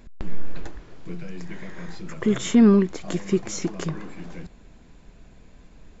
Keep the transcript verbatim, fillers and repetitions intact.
включи мультики фиксики